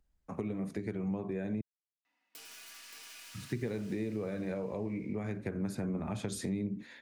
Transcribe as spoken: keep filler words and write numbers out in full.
كل ما افتكر الماضي يعني افتكر قد ايه الو- يعني او او الواحد كان مثلا من عشر سنين